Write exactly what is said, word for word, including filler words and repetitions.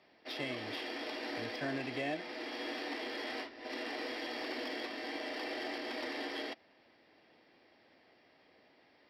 change. I'm going to turn it again.